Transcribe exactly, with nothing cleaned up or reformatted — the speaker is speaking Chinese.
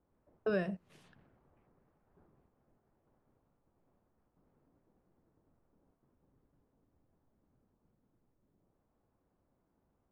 对，